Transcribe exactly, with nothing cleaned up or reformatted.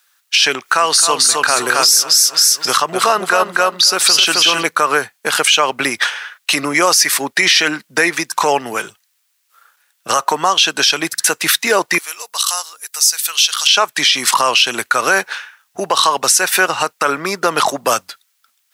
של קרסון מקלס, וכמובן גם, גם ספר של ג'ון לקארה, איך אפשר בלי, כינויו הספרותי של דיוויד קורנוול. רק אומר שדשליט קצת הפתיע אותי ולא בחר את הספר שחשבתי שיבחר של לקארה, הוא בחר בספר התלמיד המכובד.